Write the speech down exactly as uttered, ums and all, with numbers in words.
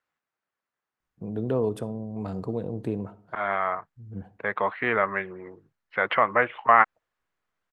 đứng đầu trong mảng công nghệ thông tin mà. À, Ừ. thế có khi là mình sẽ chọn Bách Khoa.